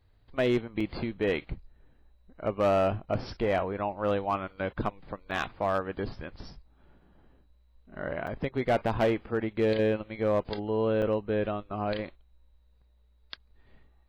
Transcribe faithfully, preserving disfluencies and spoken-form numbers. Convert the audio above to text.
This may even be too big of a, a scale. We don't really want them to come from that far of a distance. Alright, I think we got the height pretty good. Let me go up a little bit on the height.